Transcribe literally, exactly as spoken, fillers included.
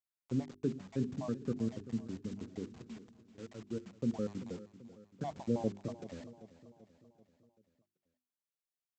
The next benchmark for me, I think, is number six. I've written somewhere in the top wall somewhere.